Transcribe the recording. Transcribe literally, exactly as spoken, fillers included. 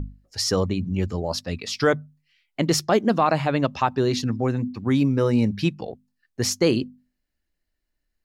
facility near the Las Vegas Strip. And despite Nevada having a population of more than three million people, the state